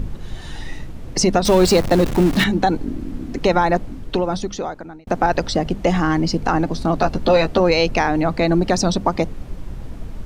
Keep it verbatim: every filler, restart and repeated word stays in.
sitä soisi, että nyt kun tämän kevään ja tulevan syksyn aikana niitä päätöksiäkin tehdään, niin sitten aina kun sanotaan, että toi ja toi ei käy, niin okei, no mikä se on se paketti?